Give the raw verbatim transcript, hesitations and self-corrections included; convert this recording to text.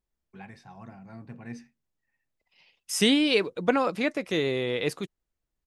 Populares ahora, ¿verdad? ¿No te parece? Sí, bueno, fíjate que he escuchado